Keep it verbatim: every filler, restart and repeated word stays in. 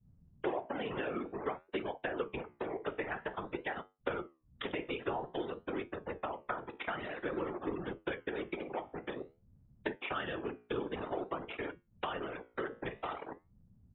What they know, roughly what they're looking for, but they have to hump it down. So, to take the example of the reason they felt found in China, there were rumors circulating in Washington that China was building a whole bunch of silos for its missiles.